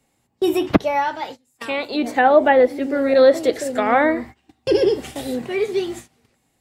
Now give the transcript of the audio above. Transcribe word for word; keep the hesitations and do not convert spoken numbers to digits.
He's a girl, but he's Can't you tell by the super realistic scar? We're just being